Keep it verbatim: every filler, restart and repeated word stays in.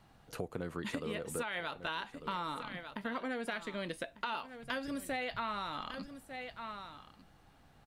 talking over each other yeah, a little bit. Sorry about that. Um, sorry about I forgot that. what I was actually um, going to say. Oh, I was, I was going to say, um, I was going to say, um,